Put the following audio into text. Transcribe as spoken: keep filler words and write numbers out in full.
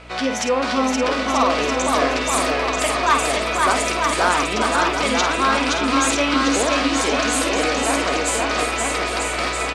gives your home your quality service. The classic, rustic design, unfinished pine can be stained or used.